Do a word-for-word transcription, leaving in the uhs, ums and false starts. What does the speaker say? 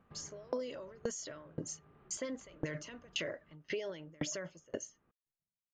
slowly over the stones, sensing their temperature and feeling their surfaces.